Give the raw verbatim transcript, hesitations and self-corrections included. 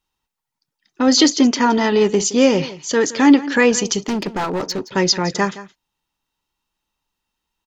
I was just in town earlier this year, so it's kind of crazy to think about what took place right after.